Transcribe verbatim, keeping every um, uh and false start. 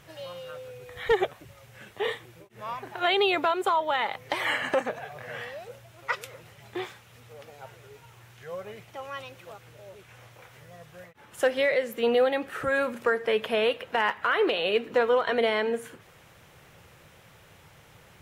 Lainey, your bum's all wet. Don't run into a pool. So here is the new and improved birthday cake that I made. They're little M and M's.